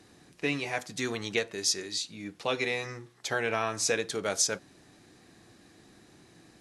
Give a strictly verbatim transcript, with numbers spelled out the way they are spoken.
thing you have to do when you get this is you plug it in, turn it on, set it to about seven.